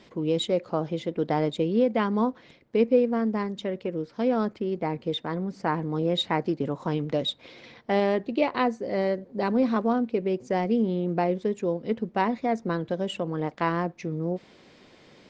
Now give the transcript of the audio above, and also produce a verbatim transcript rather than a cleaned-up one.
پویش کاهش دو درجه‌ای دما بپیوندن، چرا که روزهای آتی در کشورمون سرمایه شدیدی رو خواهیم داشت. دیگه از دمای هوا هم که بگذریم، برای روز جمعه تو برخی از مناطق شمال غرب، جنوب